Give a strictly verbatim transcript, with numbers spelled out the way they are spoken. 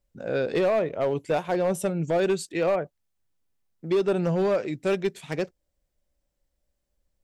اي اي، او تلاقي حاجه مثلا فيروس اي اي بيقدر ان هو يتارجت في حاجات